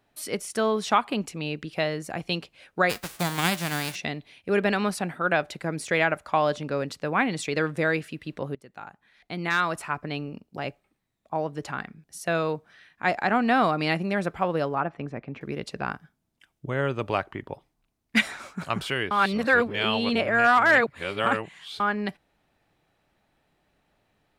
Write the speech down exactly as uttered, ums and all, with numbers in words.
it's still shocking to me because I think right before my generation, it would have been almost unheard of to come straight out of college and go into the wine industry. There were very few people who did that. And now it's happening like all of the time. So I, I don't know. I mean, I think there's a, probably a lot of things that contributed to that. Where are the black people? I'm serious. on there, there are. On